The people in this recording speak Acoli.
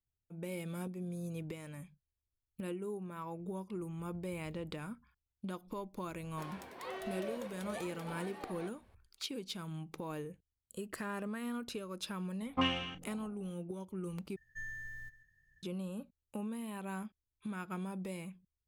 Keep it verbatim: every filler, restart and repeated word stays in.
maber ma bimini bene. Lalu omako gwok lum maber adada dok pe opoto ingom. Lalu bene oilo malo i polo ci ocamo pol. I kare ma en otyeko camone, en olungo gwok lum ki ni omera maka maber.